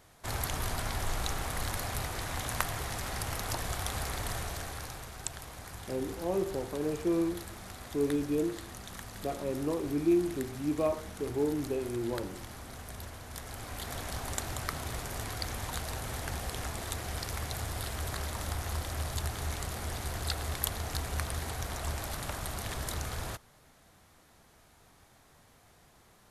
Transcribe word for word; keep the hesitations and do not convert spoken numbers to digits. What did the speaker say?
I'm all for financial providence, but I'm not willing to give up the home that we want.